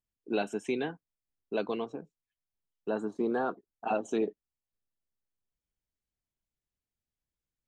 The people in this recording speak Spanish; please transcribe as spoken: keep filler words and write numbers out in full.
La asesina, ¿la conoces? La asesina hace,